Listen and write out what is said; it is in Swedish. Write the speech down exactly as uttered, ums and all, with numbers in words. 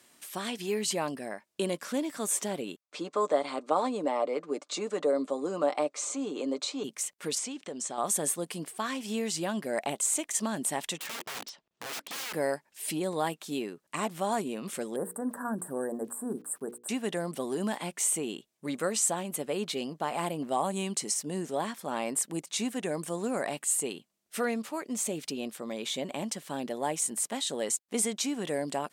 five years younger. In a clinical study, people that had volume added with Juvederm Voluma X C in the cheeks perceived themselves as looking five years younger at six months after treatment. Younger, feel like you. Add volume for lift and contour in the cheeks with Juvederm Voluma X C. Reverse signs of aging by adding volume to smooth laugh lines with Juvederm Volure X C. For important safety information and to find a licensed specialist, visit Juvederm dot